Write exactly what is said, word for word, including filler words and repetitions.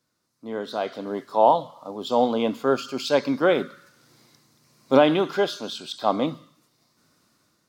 Near as I can recall, I was only in first or second grade. But I knew Christmas was coming.